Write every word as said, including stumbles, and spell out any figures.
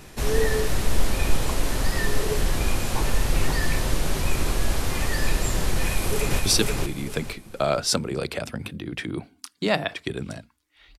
Specifically, do you think uh, somebody like Catherine can do to, yeah. to get in that?